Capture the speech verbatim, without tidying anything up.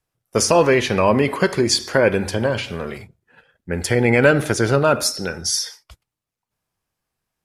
The Salvation Army quickly spread internationally, maintaining an emphasis on abstinence.